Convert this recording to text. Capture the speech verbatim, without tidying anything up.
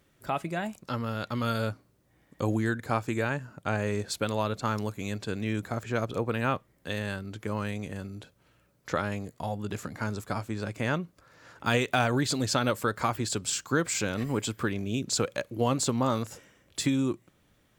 coffee guy? I'm a I'm a a weird coffee guy. I spend a lot of time looking into new coffee shops opening up and going and trying all the different kinds of coffees I can. I uh, recently signed up for a coffee subscription, which is pretty neat. So once a month, two